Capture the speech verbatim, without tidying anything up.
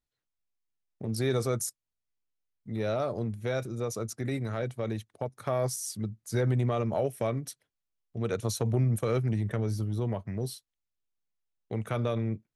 und sehe das als, ja, und werte das als Gelegenheit, weil ich Podcasts mit sehr minimalem Aufwand und mit etwas verbunden veröffentlichen kann, was ich sowieso machen muss und kann dann